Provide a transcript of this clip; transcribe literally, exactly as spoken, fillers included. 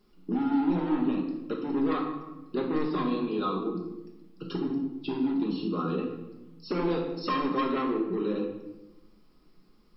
ညီညီညွတ်ညွတ်နဲ့အတူတကွလက်တွဲဆောင်ရွက်နေတာကိုအထူးကျေးဇူးတင်ရှိပါတယ်ဆက်လက်ဆောင်ရွက်သွားကြဖို့ကိုလည်း